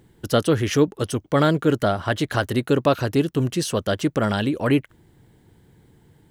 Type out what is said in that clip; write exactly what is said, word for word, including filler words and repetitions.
खर्चाचो हिशोब अचूकपणान करता हाची खात्री करपाखातीर तुमची स्वताची प्रणाली ऑडिट करात.